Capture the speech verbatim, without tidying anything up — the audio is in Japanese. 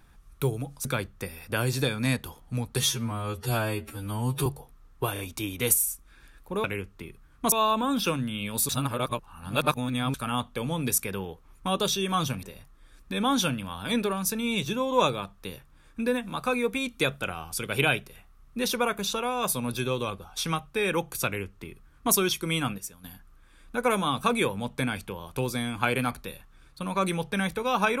どうも、世界って大事だよねと思ってしまうタイプの男、ワイティー です。これをやれるっていう。まあ、マンションにおすすめな腹か、なんだかここにあるかなって思うんですけど、まあ私マンションにいて、で、マンションにはエントランスに自動ドアがあって、でね、まあ鍵をピーってやったらそれが開いて、で、しばらくしたらその自動ドアが閉まってロックされるっていう、まあそういう仕組みなんですよね。だからまあ鍵を持ってない人は当然入れなくて、その鍵持ってない人が入ろう